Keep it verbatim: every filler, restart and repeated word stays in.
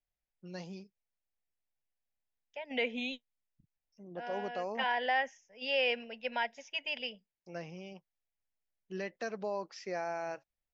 नहीं। क्या नहीं? अ, बताओ बताओ। काला स- ये ये माचिस की तीली। नहीं। लेटर बॉक्स यार।